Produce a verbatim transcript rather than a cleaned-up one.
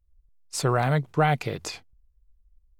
ceramic bracket,